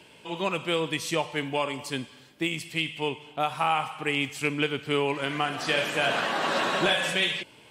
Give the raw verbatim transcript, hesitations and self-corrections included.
We're going to build a shop in Warrington. These people are half-breeds from Liverpool and Manchester. Let's make